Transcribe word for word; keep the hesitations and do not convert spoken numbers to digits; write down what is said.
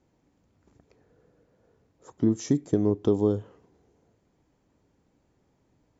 включи кино тв